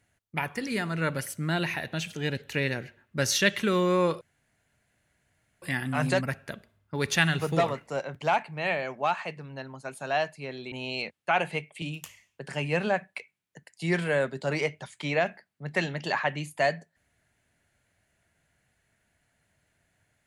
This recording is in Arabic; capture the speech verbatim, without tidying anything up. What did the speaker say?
بعت لي اياه مره بس ما لحقت، ما شفت غير التريلر، بس شكله يعني مرتب. هو تشانل فور بالضبط. بلاك ميرور واحد من المسلسلات يلي تعرف هيك فيه بتغير لك كتير بطريقه تفكيرك، مثل مثل احاديث تاد.